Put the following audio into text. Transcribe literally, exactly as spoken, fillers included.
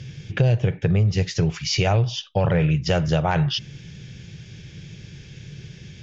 a tractaments extraoficials o realitzats abans.